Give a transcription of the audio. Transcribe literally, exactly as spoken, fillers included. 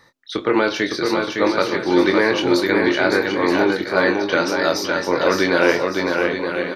Supermatrices of compatible dimensions can be added or multiplied just as for ordinary ordinary